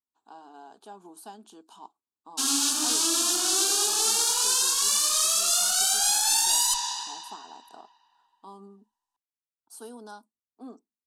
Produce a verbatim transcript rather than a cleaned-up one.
呃叫乳酸直跑，嗯，它有不同的节奏、不同的速度，它是不同的跑法来的，嗯，所以呢，嗯，